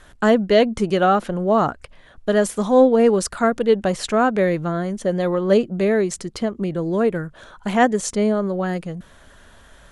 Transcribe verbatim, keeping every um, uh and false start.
I begged to get off and walk, but as the whole way was carpeted by strawberry vines and there were late berries to tempt me to loiter, I had to stay on the wagon.